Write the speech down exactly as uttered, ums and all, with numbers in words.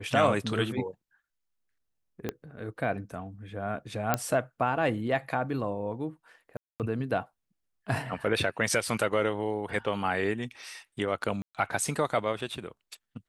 É uma Gostava quando leitura eu de vi. boa. Eu, eu, cara, então, já, já separa aí, e acabe logo, pra poder me dar. Não, pode deixar. Com esse assunto agora eu vou retomar ele e eu acabo, assim que eu acabar eu já te dou.